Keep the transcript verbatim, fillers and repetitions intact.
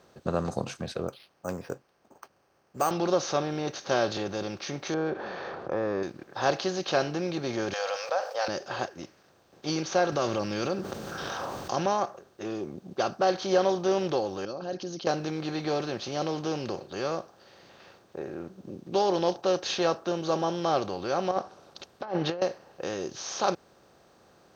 etmeden mi konuşmayı sever? Hangisi? Ben burada samimiyeti tercih ederim. Çünkü e, herkesi kendim gibi görüyorum ben. Yani he, iyimser davranıyorum. Ama e, ya belki yanıldığım da oluyor. Herkesi kendim gibi gördüğüm için yanıldığım da oluyor. E, doğru nokta atışı yaptığım zamanlar da oluyor ama bence e, samimiyet